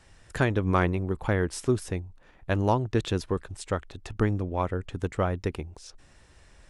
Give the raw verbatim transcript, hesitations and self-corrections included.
This kind of mining required sluicing, and long ditches were constructed to bring the water to the dry diggings.